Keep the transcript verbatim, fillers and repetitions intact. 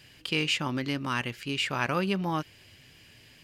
که شامل معرفی شعرای ما